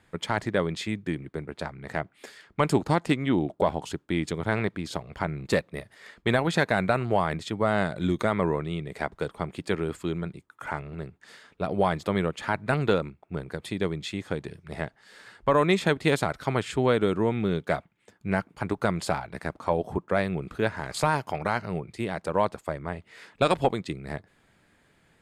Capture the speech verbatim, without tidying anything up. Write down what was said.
รสชาติที่ดาวินชีดื่มอยู่เป็นประจำนะครับมันถูกทอดทิ้งอยู่กว่าหกสิบปีจนกระทั่งในปีสองพันเจ็ดเนี่ยมีนักวิชาการด้านไวน์ที่ชื่อว่าลูก้ามาโรนีนะครับเกิดความคิดจะรื้อฟื้นมันอีกครั้งหนึ่งและไวน์จะต้องมีรสชาติดั้งเดิมเหมือนกับที่ดาวินชีเคยดื่มนะฮะมาโรนีใช้วิทยาศาสตร์เข้ามาช่วยโดยร่วมมือกับนักพันธุกรรมศาสตร์นะครับเขาขุดไร่องุ่นเพื่อหาซากของรากองุ่นที่อาจจะรอดจากไฟไหม้แล้วก็พบจริงๆนะฮะ